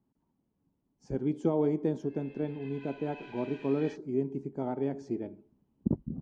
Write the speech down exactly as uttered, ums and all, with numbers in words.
Zerbitzu hau egiten zuten tren unitateak gorri kolorez identifikagarriak ziren.